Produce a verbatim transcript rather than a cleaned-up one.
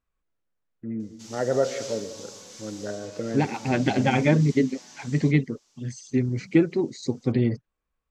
إمم، ما عجبكش خالص بقى والّا تمام؟ لأ ده ده عجبني جدًا، حبيته جدًا، بس مشكلته السُكّريات.